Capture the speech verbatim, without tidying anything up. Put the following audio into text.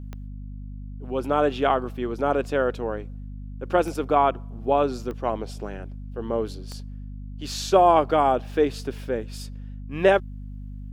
It was not a geography. It was not a territory. The presence of God was the promised land for Moses. He saw God face to face. Never